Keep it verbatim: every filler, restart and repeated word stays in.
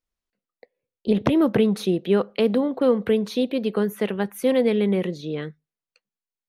Il primo principio è dunque un principio di conservazione dell'energia.